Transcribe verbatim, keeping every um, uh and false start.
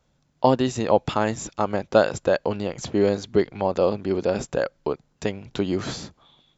all this he opines are methods that only experienced brick model builders that would think to use